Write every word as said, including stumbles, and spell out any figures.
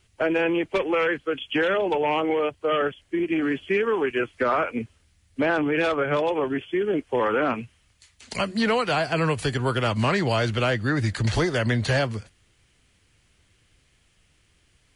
And then you put Larry Fitzgerald along with our speedy receiver we just got, and, man, we'd have a hell of a receiving corps then. Um, you know what? I, I don't know if they could work it out money-wise, but I agree with you completely. I mean, to have